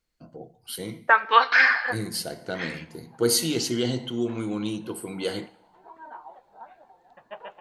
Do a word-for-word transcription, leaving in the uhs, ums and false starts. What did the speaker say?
Tampoco, ¿sí? Tampoco. Exactamente. Pues sí, ese viaje estuvo muy bonito, fue un viaje